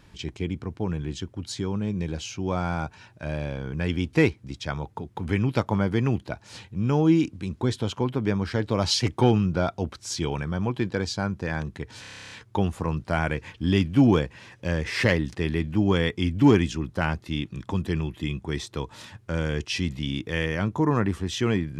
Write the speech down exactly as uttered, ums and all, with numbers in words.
che ripropone l'esecuzione nella sua eh, naivete, diciamo, co- venuta come è venuta. Noi in questo ascolto abbiamo scelto la seconda opzione, ma è molto interessante anche confrontare le due eh, scelte, le due, i due risultati contenuti in questo eh, C D. Eh, ancora una riflessione